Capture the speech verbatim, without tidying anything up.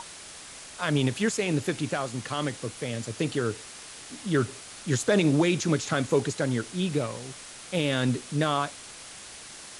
I mean, if you're saying the fifty thousand comic book fans, I think you're you're you're spending way too much time focused on your ego and not